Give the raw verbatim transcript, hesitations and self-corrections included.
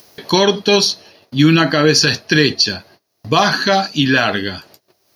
cortos y una cabeza estrecha, baja y larga.